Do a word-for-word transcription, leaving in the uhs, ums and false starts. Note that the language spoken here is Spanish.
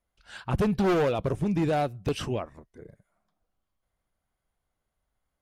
Acentuó la profundidad de su arte.